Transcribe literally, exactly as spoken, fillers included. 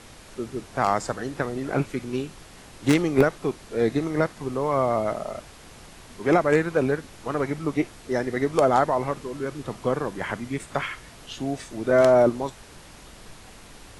بتاع سبعين تمانين الف جنيه جيمنج لابتوب، جيمنج لابتوب اللي هو وبيلعب عليه ريد اليرت، وانا بجيب له جي يعني بجيب له العاب على الهارد، اقول له يا ابني طب جرب يا حبيبي افتح شوف، وده المصدر